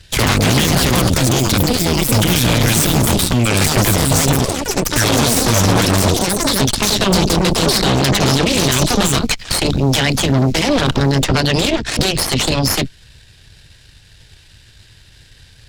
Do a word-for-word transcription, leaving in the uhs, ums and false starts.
C'est une directive européenne, Natura deux mille, dit que c'est financé